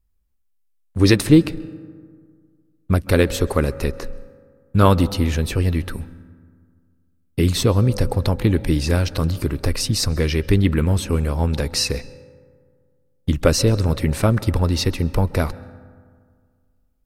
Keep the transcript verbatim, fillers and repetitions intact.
« Vous êtes flic ?» McCaleb secoua la tête. « Non, dit-il, je ne suis rien du tout. » Et il se remit à contempler le paysage tandis que le taxi s'engageait péniblement sur une rampe d'accès. Ils passèrent devant une femme qui brandissait une pancarte.